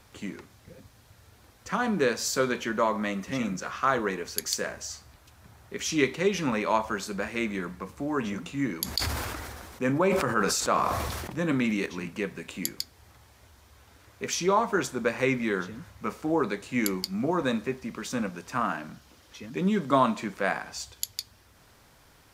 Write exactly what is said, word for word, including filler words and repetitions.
Q. Good. Time this so that your dog maintains a high rate of success. If she occasionally offers the behavior before you cue, then wait for her to stop, then immediately give the cue. If she offers the behavior before the cue more than fifty percent of the time, then you've gone too fast.